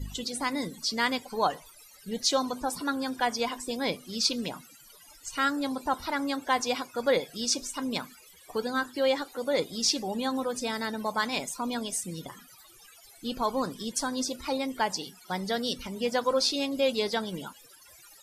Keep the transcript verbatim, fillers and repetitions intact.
주지사는 지난해 구월 유치원부터 삼 학년까지의 학생을 이십 명, 사 학년부터 팔 학년까지의 학급을 이십삼 명, 고등학교의 학급을 이십오 명으로 제한하는 법안에 서명했습니다. 이 법은 이천이십팔 년까지 완전히 단계적으로 시행될 예정이며